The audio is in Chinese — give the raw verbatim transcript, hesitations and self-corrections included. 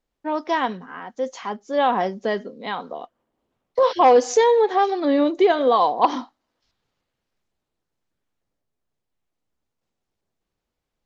不知道干嘛，在查资料还是在怎么样的，就好羡慕他们能用电脑啊。